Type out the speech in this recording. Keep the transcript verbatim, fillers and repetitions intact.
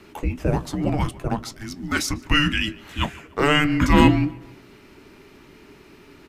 cool products, and one of those products is Mesa Boogie. Yep. And um,